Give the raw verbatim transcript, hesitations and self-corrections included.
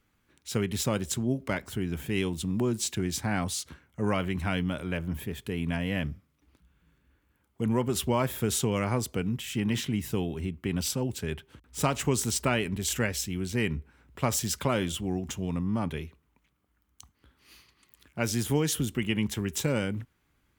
So he decided to walk back through the fields and woods to his house, arriving home at eleven fifteen a.m. When Robert's wife first saw her husband, she initially thought he'd been assaulted. Such was the state and distress he was in, plus his clothes were all torn and muddy. As his voice was beginning to return,